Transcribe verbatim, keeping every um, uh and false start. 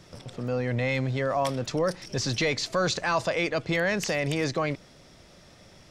A familiar name here on the tour. This is Jake's first Alpha eight appearance, and he is going